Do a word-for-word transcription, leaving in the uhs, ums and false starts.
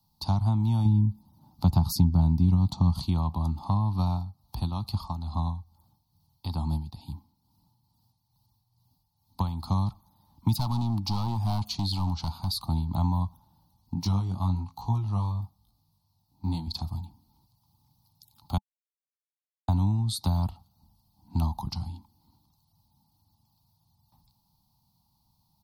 تر هم میاییم و تقسیم بندی را تا خیابانها و پلاک خانه ها ادامه می دهیم. با این کار می توانیم جای هر چیز را مشخص کنیم، اما جای آن کل را نمی توانیم. پس هنوز در ناکجاییم.